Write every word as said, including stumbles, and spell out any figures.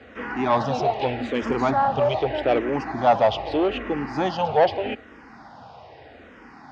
e a ausência de condições de trabalho que permitam prestar bons cuidados às pessoas como desejam, gostam